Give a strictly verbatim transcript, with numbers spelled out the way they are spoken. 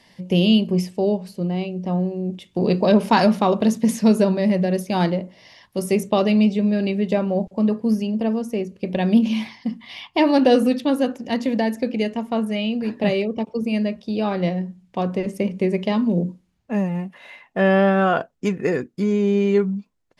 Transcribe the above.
tempo, esforço, né? Então, tipo, eu, eu fa- eu falo para as pessoas ao meu redor assim, olha, vocês podem medir o meu nível de amor quando eu cozinho para vocês, porque para mim é uma das últimas atu- atividades que eu queria estar fazendo e para eu estar cozinhando aqui, olha, pode ter certeza que é amor. É. Ah, e,